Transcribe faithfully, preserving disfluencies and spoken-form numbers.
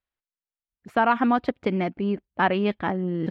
بصراحة ما شفت إنه في طريقة